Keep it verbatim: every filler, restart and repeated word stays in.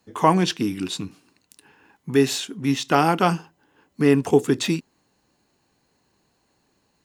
kongeskikkelsen. Hvis vi starter med en profeti,